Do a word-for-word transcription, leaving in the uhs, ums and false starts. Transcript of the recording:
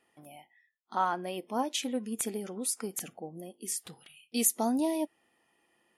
а наипаче любителей русской церковной истории. Исполняя